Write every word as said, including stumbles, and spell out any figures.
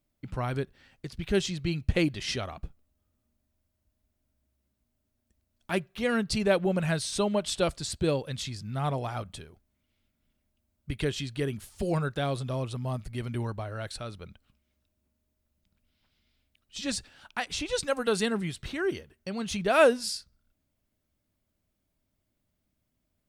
private, it's because she's being paid to shut up. I guarantee that woman has so much stuff to spill, and she's not allowed to because she's getting four hundred thousand dollars a month given to her by her ex-husband. She just I, she just never does interviews, period. And when she does,